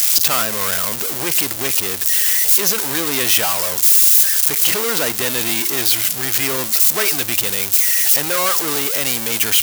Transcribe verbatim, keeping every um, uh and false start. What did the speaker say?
This time around, Wicked Wicked isn't really a giallo. The killer's identity is revealed right in the beginning, and there aren't really any major